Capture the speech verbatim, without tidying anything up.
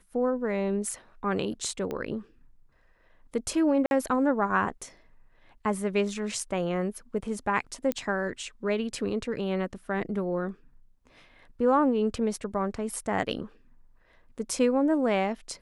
four rooms on each story. The two windows on the right, as the visitor stands with his back to the church, ready to enter in at the front door, belonging to Mister Bronte's study. The two on the left,